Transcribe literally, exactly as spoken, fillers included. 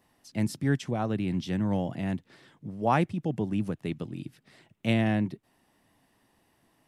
and spirituality in general and why people believe what they believe. And